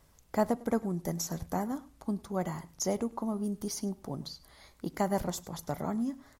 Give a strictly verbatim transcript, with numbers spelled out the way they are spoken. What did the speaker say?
Cada pregunta encertada puntuarà zero coma vint-i-cinc punts i cada resposta errònia